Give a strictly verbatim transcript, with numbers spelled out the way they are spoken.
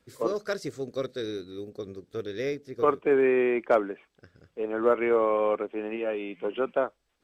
¿Fue Oscar si fue un corte de un conductor eléctrico? Corte de cables. Ajá. En el barrio Refinería y Toyota.